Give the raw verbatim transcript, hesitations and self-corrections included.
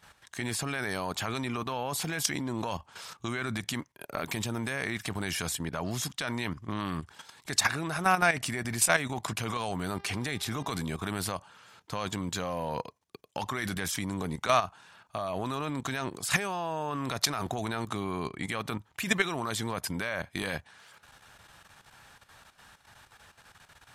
괜히 설레네요. 작은 일로도 설렐 수 있는 거 의외로 느낌 아, 괜찮은데 이렇게 보내주셨습니다. 우숙자님, 음, 작은 하나하나의 기대들이 쌓이고 그 결과가 오면은 굉장히 즐겁거든요. 그러면서 더 좀 저 업그레이드 될 수 있는 거니까 아, 오늘은 그냥 사연 같지는 않고 그냥 그 이게 어떤 피드백을 원하신 것 같은데 예.